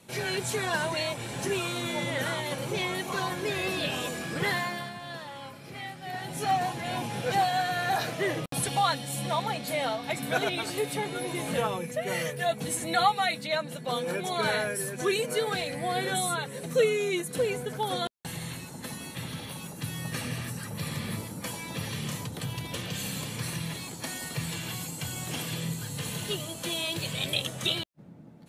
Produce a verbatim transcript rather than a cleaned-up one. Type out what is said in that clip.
Savon, this is not my jam. I really need you to turn the music down. No, it's good. No, this is not my jam, Savon. Come on. Good, what are you doing? Why not? Please, please, Savon.